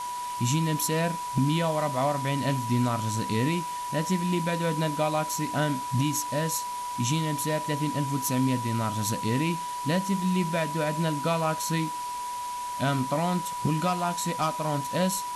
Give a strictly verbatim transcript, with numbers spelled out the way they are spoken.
يجينا بسعر مية وربعة وربعين ألف دينار جزائري. الهاتف اللي بعدو عندنا الجالاكسي ام عشرة اس يجينا بسعر ثلاثين ألف وتسعمية دينار جزائري. الهاتف اللي بعدو عندنا الجالاكسي ام ثلاثين والجالاكسي ا ثلاثين اس